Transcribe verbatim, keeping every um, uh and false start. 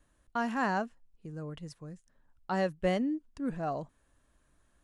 I have, he lowered his voice, I have been through hell.